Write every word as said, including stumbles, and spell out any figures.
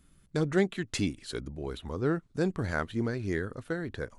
"Now drink your tea," said the boy's mother. "Then perhaps you may hear a fairy tale."